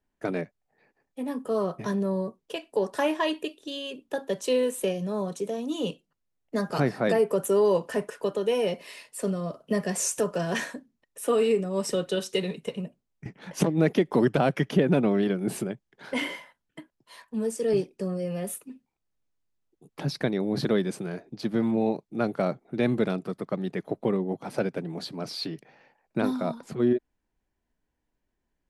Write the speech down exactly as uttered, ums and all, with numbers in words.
かね。で、なんか、あね。の、結構退廃的だった中世の時代に、なんかはいはい。骸骨を描くことで、その、なんか死とかそういうのを象徴してるみたいな。そんな結構ダーク系なのを見るんですね。面白いと思います。確かに面白いですね。自分もなんかレンブラントとか見て心動かされたりもしますし、なんかああ、そういう